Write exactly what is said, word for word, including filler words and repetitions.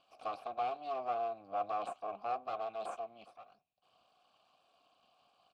دست در میآورند و لشکرها بر آنش را میخورند.